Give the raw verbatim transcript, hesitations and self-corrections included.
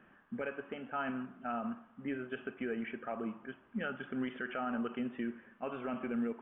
But at the same time, um, these are just a few that you should probably just, you know, do some research on and look into. I'll just run through them real quick.